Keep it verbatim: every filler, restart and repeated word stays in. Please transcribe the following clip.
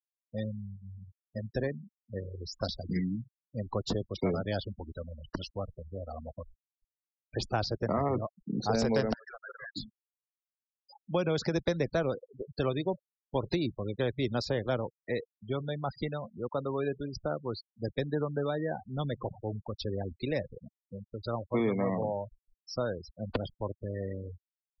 en, en tren, eh, estás allí. Mm. En coche, pues sí. Tardarías un poquito menos, tres cuartos de hora a lo mejor. Está a setenta, ah, ¿no? A setenta kilómetros. Bueno, es que depende, claro, te lo digo por ti, porque quiero decir, no sé, claro, eh, yo me imagino, yo cuando voy de turista, pues depende de dónde vaya, no me cojo un coche de alquiler, ¿no? Entonces a lo mejor sí, no. Como, ¿sabes? En transporte